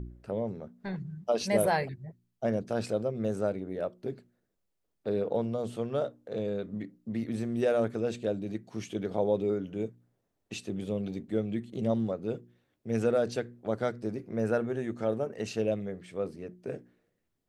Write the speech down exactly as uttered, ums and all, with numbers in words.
Tamam mı? Hı hı. Taşlar, Mezar gibi. aynen taşlardan mezar gibi yaptık. Ee, ondan sonra e, bir, bir- bizim diğer arkadaş geldi, dedik kuş dedik havada öldü. İşte biz onu dedik gömdük, inanmadı. Mezarı açak vakak dedik. Mezar böyle yukarıdan eşelenmemiş vaziyette.